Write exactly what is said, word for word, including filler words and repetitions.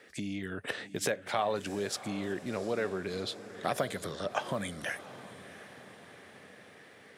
whiskey, or it's that college whiskey, or, you know, whatever it is. I think if it's a hunting